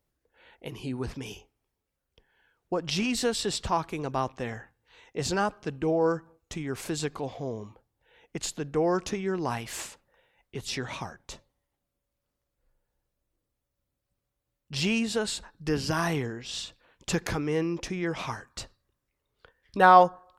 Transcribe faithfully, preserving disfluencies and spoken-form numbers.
and he with me. What Jesus is talking about there is not the door to your physical home. It's the door to your life. It's your heart. Jesus desires to come into your heart. Now,